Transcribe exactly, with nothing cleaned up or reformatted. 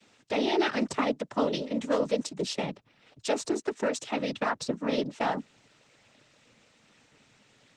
Diana untied the pony and drove into the shed, just as the first heavy drops of rain fell.